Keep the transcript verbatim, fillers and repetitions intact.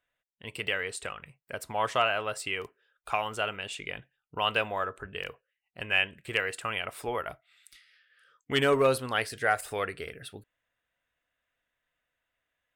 and Kadarius Toney. That's Marshall out of L S U, Collins out of Michigan, Rondale Moore out of Purdue, and then Kadarius Toney out of Florida. We know Roseman likes to draft Florida Gators. We'll